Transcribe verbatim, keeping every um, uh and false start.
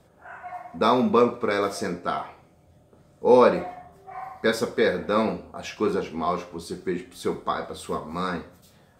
Dá um banco para ela sentar. Ore. Peça perdão às coisas maus que você fez para o seu pai, para sua mãe.